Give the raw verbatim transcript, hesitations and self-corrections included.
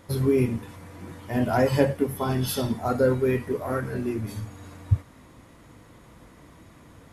was weaned, and I had to find some other way to earn a living.